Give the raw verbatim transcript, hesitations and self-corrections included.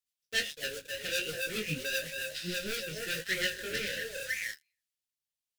especially with the head of the breeding bird, who knows is good for your career.